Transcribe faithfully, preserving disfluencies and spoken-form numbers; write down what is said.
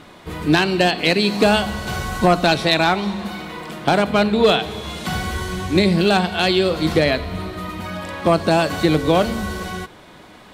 Nanda Erika, Kota Serang. Harapan dua, Nihlah Ayu Hidayat, Kota Cilegon.